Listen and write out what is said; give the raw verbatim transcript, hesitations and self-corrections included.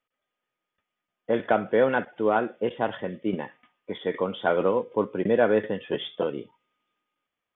El campeón actual es Argentina, que se consagró por primera vez en su historia.